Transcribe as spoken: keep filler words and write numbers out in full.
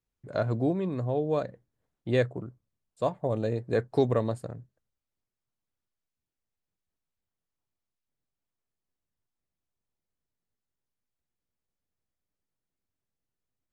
يبقى هجومي ان هو ياكل، صح ولا ايه؟ زي الكوبرا مثلا.